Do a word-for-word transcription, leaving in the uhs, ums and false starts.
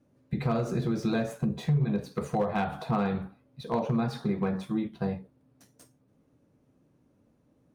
Because it was less than two minutes before half-time, it automatically went to replay.